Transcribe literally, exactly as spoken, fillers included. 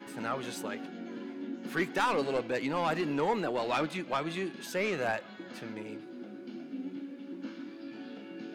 And I was just like freaked out a little bit. You know, I didn't know him that well. Why would you, why would you say that to me?